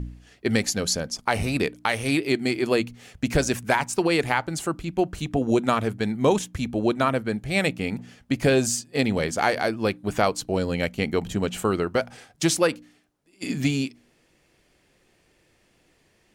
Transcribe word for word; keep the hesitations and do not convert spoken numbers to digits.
It makes no sense. I hate it. I hate it, it like because if that's the way it happens for people, people would not have been, most people would not have been panicking because anyways, I, I like without spoiling, I can't go too much further, but just like the